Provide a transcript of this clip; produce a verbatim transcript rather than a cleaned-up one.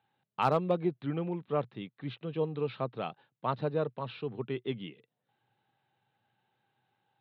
আরামবাগের তৃণমূল প্রার্থী কৃষ্ণচন্দ্র সাঁতরা পাঁচ হাজার পাঁচশো ভোটে এগিয়ে।